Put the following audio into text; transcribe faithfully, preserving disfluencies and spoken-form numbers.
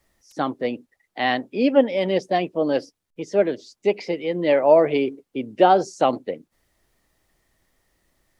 something. And even in his thankfulness, he sort of sticks it in there, or he he does something.